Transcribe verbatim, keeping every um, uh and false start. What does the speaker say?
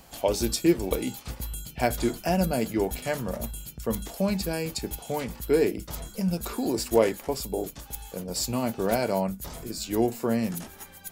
positively have to animate your camera from point A to point B in the coolest way possible, then the Sniper add-on is your friend.